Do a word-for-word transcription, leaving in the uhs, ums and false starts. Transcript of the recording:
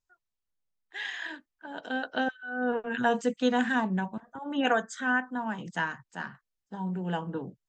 เออเออเออเราจะกินอาหารเนาะก็ต้องมีรสชาติหน่อยจ้ะจ้ะลองดูลองดู